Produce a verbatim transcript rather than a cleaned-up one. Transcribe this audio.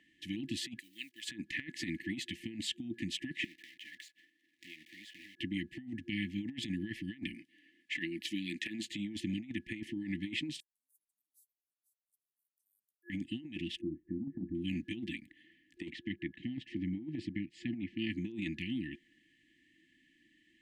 To vote to seek a one percent tax increase to fund school construction projects. The increase will have to be approved by voters in a referendum. Charlottesville intends to use the money to pay for renovations, bring all middle school students into one building. The expected cost for the move is about seventy-five million dollars.